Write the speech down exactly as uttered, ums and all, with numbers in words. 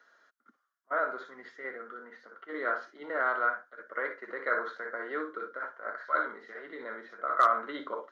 Majandusministeerium tunnistab kirjas INEA-le, et projekti tegevustega ei jõutud tähtajaks valmis ja hilinemise taga on liigoptimistlik